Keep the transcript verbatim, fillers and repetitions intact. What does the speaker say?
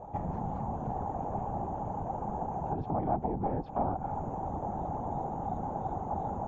So this might not be a bad spot.